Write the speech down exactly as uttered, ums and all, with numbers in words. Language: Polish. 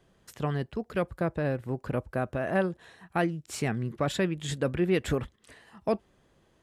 Strony tu kropka p r w kropka p l. Alicja Mikłaszewicz, dobry wieczór. Od